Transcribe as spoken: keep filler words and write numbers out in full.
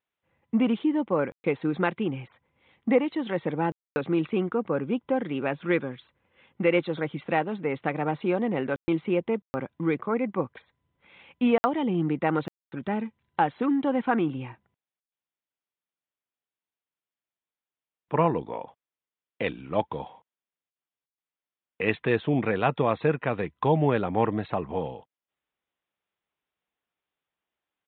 Dirigido por Jesús Martínez. Derechos reservados dos mil cinco por Víctor Rivas Rivers. Derechos registrados de esta grabación en el dos mil siete por Recorded Books. Y ahora le invitamos a disfrutar Asunto de Familia. Prólogo. El loco. Este es un relato acerca de cómo el amor me salvó.